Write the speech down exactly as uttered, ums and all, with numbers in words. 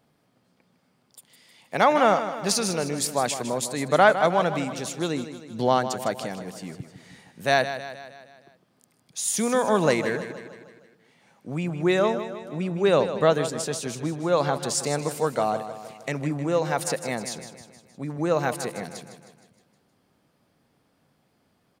And I want to, this isn't a news flash for most of you, but I, I want to be just really blunt, if I can, with you, that sooner or later, we will, we will, brothers and sisters, we will have to stand before God, and we will have to answer. We will have to answer.